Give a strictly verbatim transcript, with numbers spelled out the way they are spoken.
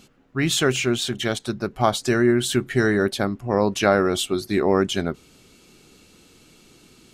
Researchers suggested the posterior superior temporal gyrus was the origin of